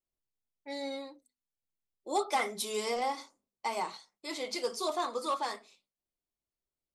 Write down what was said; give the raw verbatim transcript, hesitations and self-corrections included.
嗯，我感觉，哎呀，就是这个做饭不做饭，